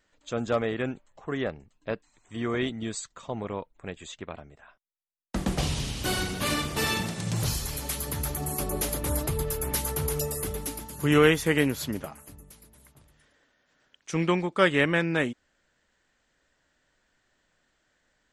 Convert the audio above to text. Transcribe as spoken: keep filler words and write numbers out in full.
전자메일은 korean at voa news dot com으로 보내주시기 바랍니다. 브이오에이 세계뉴스입니다. 중동 국가 예멘 내